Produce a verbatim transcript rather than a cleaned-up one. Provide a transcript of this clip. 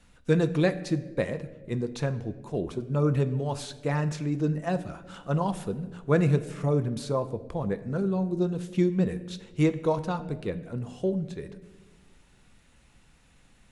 The neglected bed in the temple court had known him more scantily than ever, and often, when he had thrown himself upon it, no longer than a few minutes, he had got up again and haunted